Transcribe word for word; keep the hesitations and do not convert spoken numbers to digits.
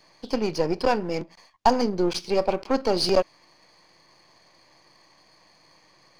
S'utilitza habitualment en la indústria per protegir